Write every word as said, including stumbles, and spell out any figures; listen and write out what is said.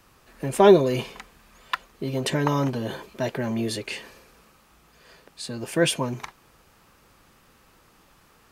And finally, you can turn on the background music. So the first one